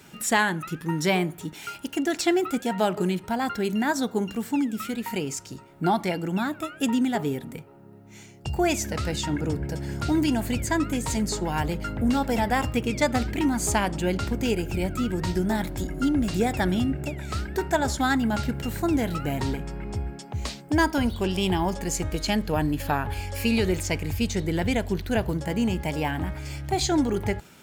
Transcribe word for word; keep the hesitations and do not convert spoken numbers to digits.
puzzanti, pungenti e che dolcemente ti avvolgono il palato e il naso con profumi di fiori freschi, note agrumate e di mela verde. Questo è Passion Brut, un vino frizzante e sensuale, un'opera d'arte che già dal primo assaggio ha il potere creativo di donarti immediatamente tutta la sua anima più profonda e ribelle. Nato in collina oltre settecento anni fa, figlio del sacrificio e della vera cultura contadina italiana, Passion Brut